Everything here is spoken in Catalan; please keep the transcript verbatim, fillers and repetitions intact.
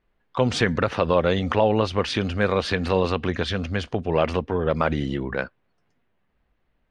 Com sempre, Fedora inclou les versions més recents de les aplicacions més populars del programari lliure.